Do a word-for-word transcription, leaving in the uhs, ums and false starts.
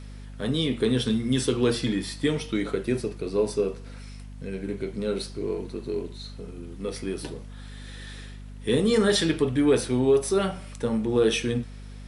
Они, конечно, не согласились с тем, что их отец отказался от великокняжеского вот этого вот наследства. И они начали подбивать своего отца. Там была еще